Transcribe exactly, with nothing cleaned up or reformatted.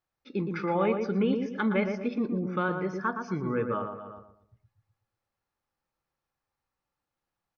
in Troy zunächst am westlichen Ufer des Hudson River.